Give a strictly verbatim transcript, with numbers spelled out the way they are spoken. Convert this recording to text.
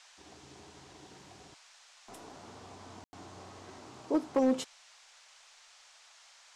Вот получается